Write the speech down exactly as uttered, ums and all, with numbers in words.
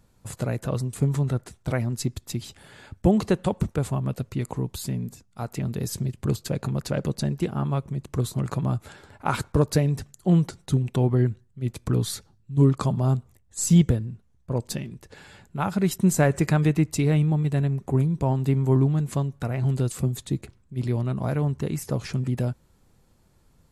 auf dreitausendfünfhundertdreiundsiebzig Punkte. Top-Performer der Peer Group sind A T und S mit plus zwei Komma zwei Prozent, die A M A G mit plus null Komma acht Prozent und Zumtobel mit plus null Komma sieben Prozent. Nachrichtenseitig haben wir die C H Immo mit einem Green Bond im Volumen von dreihundertfünfzig Millionen Euro und der ist auch schon wieder